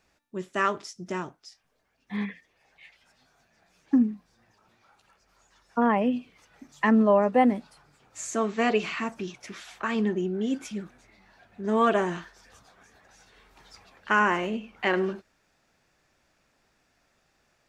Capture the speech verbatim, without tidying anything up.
without doubt. I am Laura Bennett. So very happy to finally meet you, Laura. I am